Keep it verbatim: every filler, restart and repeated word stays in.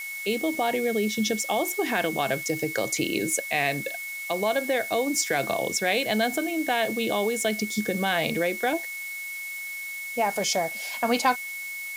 able-bodied relationships also had a lot of difficulties and a lot of their own struggles, right? And that's something that we always like to keep in mind, right, Brooke? Yeah, for sure. And we talk